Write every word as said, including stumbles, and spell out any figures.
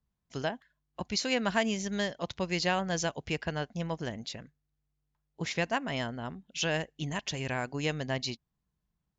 opisuje mechanizmy odpowiedzialne za opiekę nad niemowlęciem. Uświadamia nam, że inaczej reagujemy na dzieci